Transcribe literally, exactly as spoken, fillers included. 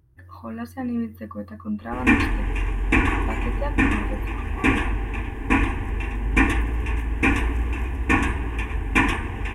Jolasean ibiltzeko eta kontrabandisten paketeak gordetzeko.